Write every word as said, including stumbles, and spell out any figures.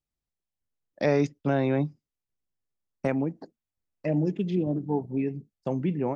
É estranho, hein? É muito, é muito dinheiro envolvido. São bilhões.